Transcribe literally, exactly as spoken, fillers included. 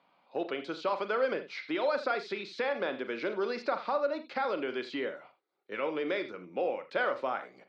hoping to soften their image. The O S I C Sandman Division released a holiday calendar this year. It only made them more terrifying.